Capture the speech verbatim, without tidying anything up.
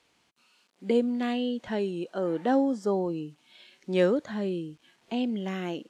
Đêm nay thầy ở đâu rồi? Nhớ thầy, em lại